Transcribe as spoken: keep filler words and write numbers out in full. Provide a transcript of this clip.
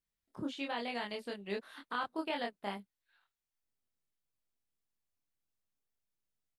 खुशी वाले गाने सुन रही हूँ। आपको क्या लगता है?